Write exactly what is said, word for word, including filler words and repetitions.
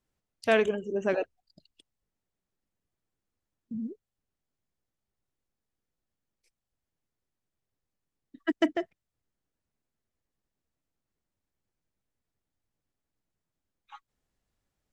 Claro que no se les haga. Ujú.